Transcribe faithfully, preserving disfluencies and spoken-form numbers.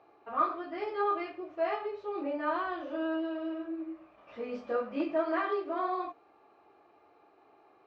Rendre des denrées pour faire vivre son ménage. Christophe dit en arrivant.